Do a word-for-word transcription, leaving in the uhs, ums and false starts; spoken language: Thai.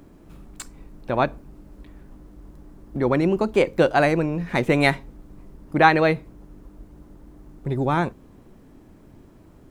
แต่ว่าเดี๋ยววันนี้มึงก็เกะเกิดอะไรมันหายเซ็งไงกูได้นะเว้ยวันนี้กูว่าง